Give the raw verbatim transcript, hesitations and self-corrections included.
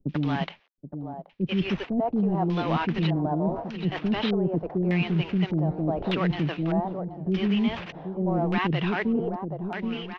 the blood. The blood. If you suspect you have low oxygen levels, especially if experiencing symptoms like shortness of breath, dizziness, or a rapid heartbeat, rapid heartbeat,